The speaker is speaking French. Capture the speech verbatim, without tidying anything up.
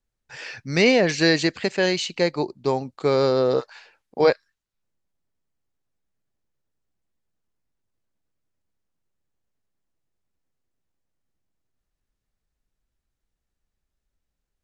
Mais j'ai j'ai préféré Chicago. Donc, euh, ouais.